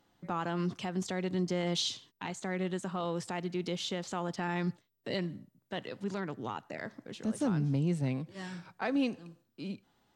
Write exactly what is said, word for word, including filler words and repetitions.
bottom. Kevin started in Dish. I started as a host. I had to do Dish shifts all the time. And, but we learned a lot there. It was really That's fun. Amazing. Yeah. I mean,